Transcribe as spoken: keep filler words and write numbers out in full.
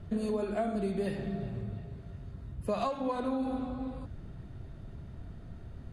والأمر به. فأول